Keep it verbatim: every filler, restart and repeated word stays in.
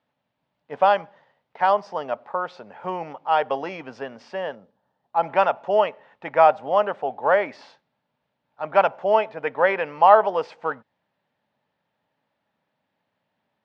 If I'm counseling a person whom I believe is in sin, I'm going to point to God's wonderful grace. I'm going to point to the great and marvelous forgiveness